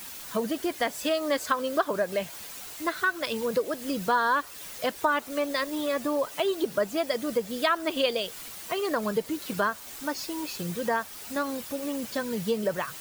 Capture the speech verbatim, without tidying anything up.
ꯍꯧꯖꯤꯛꯇꯤ ꯇꯁꯦꯡꯅ ꯁꯥꯎꯅꯤꯡꯕ ꯍꯧꯔꯛꯂꯦ꯫ ꯅꯍꯥꯛꯅ ꯑꯩꯉꯣꯟꯗ ꯎꯠꯂꯤꯕ ꯑꯦꯄꯥꯔꯠꯃꯦꯟ ꯑꯅꯤ ꯑꯗꯨ ꯑꯩꯒꯤ ꯕꯖꯦꯠ ꯑꯗꯨꯗꯒꯤ ꯌꯥꯝꯅ ꯍꯦꯜꯂꯦ꯫ ꯑꯩꯅ ꯅꯉꯣꯟꯗ ꯄꯤꯈꯤꯕ ꯃꯁꯤꯡꯁꯤꯡꯗꯨꯗ ꯅꯪ ꯄꯨꯛꯅꯤꯡ ꯆꯪꯅ ꯌꯦꯡꯂꯕ꯭ꯔꯥ?